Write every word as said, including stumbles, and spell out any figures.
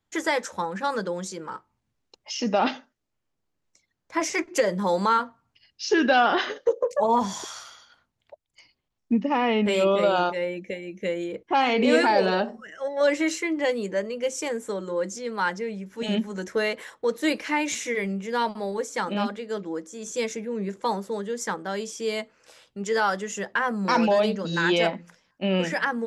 是在床上的东西吗？是的，它是枕头吗？是的，哦，你太可以，可以，牛了，可以，可以，可以，太厉因为我害了。我我是顺着你的那个线索逻辑嘛，就一步一嗯步的推。我最开始你知道吗？我想到嗯，这个逻辑线是用于放松，我就想到一些，你知道，就是按摩的按摩那种拿仪，着，不是嗯按摩